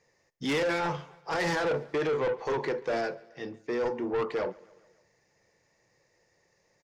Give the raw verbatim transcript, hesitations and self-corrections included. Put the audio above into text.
Yeah, I had a bit of a poke at that and failed to work out.